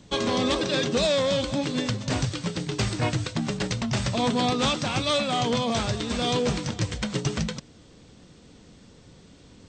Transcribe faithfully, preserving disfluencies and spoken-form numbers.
ọmọ lọ́jọ́ jó fún mi ọmọ lọ́ta ló làwọ̀ àyílọ́wọ́.